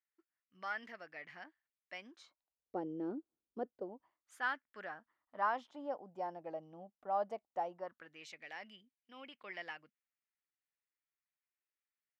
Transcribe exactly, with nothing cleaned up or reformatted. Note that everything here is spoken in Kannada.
ಬಾಂಧವಗಢ, ಪೆಂಚ್, ಪನ್ನಾ ಮತ್ತು ಸಾತ್ಪುರ ರಾಷ್ಟ್ರೀಯ ಉದ್ಯಾನಗಳನ್ನು ಪ್ರಾಜೆಕ್ಟ್ ಟೈಗರ್ ಪ್ರದೇಶಗಳಾಗಿ ನೋಡಿಕೊಳ್ಳಲಾಗುತ್ತದೆ.